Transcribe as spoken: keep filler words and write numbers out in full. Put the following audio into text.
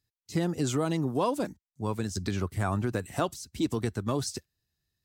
Tim is running Woven. Woven is a digital calendar that helps people get the most